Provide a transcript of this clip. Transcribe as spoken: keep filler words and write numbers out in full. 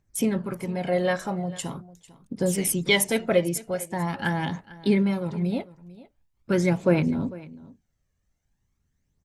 sino porque me relaja mucho. Entonces, si ya estoy predispuesta a irme a dormir, pues ya fue, ¿no?